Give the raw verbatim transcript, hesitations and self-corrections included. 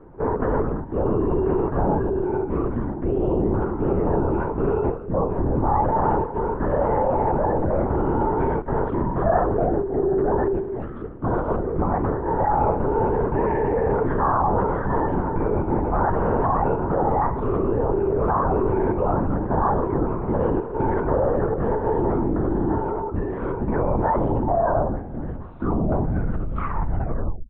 Nobody knows.